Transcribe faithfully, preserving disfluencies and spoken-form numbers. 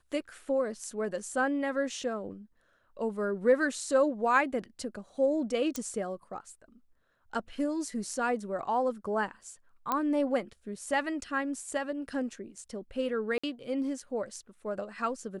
thick forests where the sun never shone, over a river so wide that it took a whole day to sail across them, up hills whose sides were all of glass. On they went through seven times seven countries, till Peter reined in his horse before the house of an